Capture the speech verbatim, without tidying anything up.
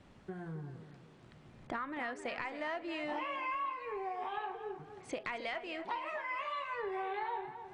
Domino, say I love you. Say I love you.